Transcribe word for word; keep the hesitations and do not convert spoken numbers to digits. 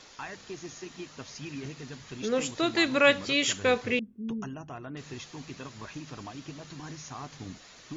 Ну что ты, братишка, при... तो अल्लाह ताला ने फरिश्तों की तरफ वही फरमाई कि मैं तुम्हारे साथ हूँ।